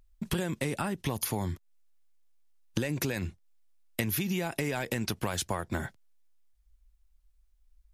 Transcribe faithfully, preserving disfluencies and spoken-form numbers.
Prem A I-platform. Lenklen, NVIDIA A I Enterprise Partner.